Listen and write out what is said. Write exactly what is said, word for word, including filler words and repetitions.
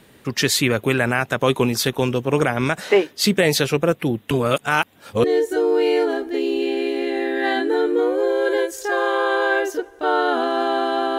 successiva, quella nata poi con il secondo programma, sì. si pensa soprattutto a